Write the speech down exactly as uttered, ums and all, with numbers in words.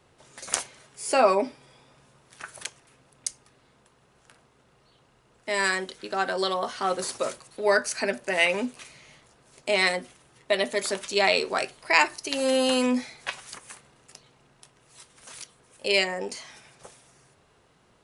So, and you got a little how this book works kind of thing, and benefits of D I Y crafting, and